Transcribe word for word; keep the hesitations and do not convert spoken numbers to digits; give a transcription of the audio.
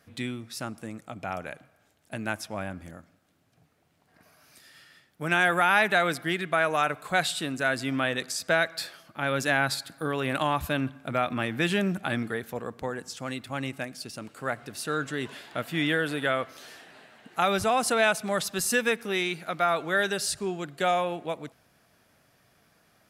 do something about it. And that's why I'm here. When I arrived, I was greeted by a lot of questions, as you might expect. I was asked early and often about my vision. I'm grateful to report it's twenty twenty, thanks to some corrective surgery a few years ago. I was also asked more specifically about where this school would go, what would